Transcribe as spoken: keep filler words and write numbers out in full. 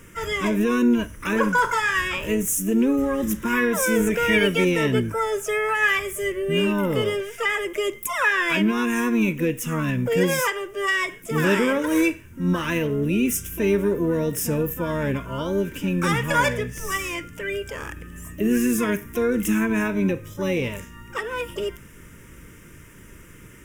I've done. I've. It's the New World's Pirates of the Caribbean. Get them to close their eyes, and we no. could have had a good time. I'm not having a good time because we had a bad time. Literally, my least favorite world so far in all of Kingdom I've Hearts. I've had to play it three times. This is our third time having to play it. And I hate.